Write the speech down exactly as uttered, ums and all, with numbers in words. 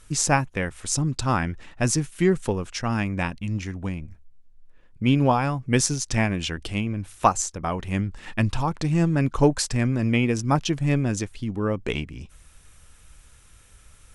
He sat there for some time as if fearful of trying that injured wing. Meanwhile, Missus Tanager came and fussed about him, and talked to him and coaxed him and made as much of him as if he were a baby.